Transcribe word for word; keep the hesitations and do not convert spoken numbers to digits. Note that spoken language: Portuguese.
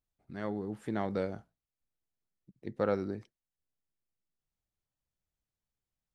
né? O, o final da temporada dois.